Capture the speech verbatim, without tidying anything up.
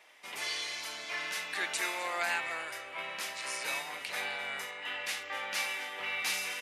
Could do whatever, just don't care.